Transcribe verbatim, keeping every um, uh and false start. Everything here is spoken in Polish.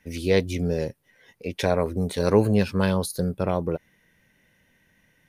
wiedźmy i czarownice również mają z tym problem.